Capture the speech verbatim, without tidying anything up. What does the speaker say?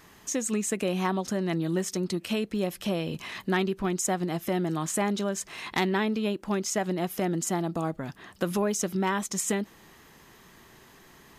This is Lisa Gay Hamilton, and you're listening to K P F K, ninety point seven F M in Los Angeles and ninety-eight point seven F M in Santa Barbara, the voice of mass dissent.